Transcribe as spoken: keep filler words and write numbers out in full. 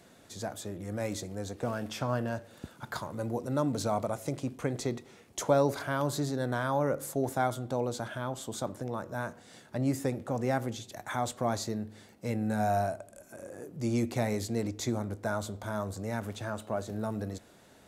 Which is absolutely amazing. There's a guy in China, I can't remember what the numbers are, but I think he printed twelve houses in an hour at four thousand dollars a house or something like that. And you think, God, the average house price in, in uh, the U K is nearly two hundred thousand pounds, and the average house price in London is